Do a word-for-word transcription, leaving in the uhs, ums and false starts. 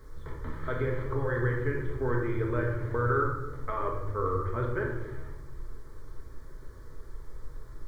against Corey Richards for the alleged murder of her husband.